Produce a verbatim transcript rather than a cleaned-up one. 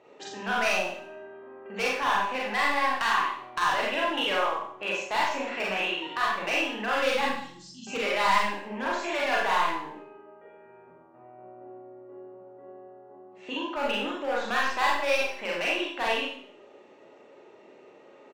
No me deja hacer nada. Ah, a ver, yo miro. Estás en Gmail. A Gmail no le dan. Y si le dan, no se le notan. Cinco minutos más tarde, Gmail caí.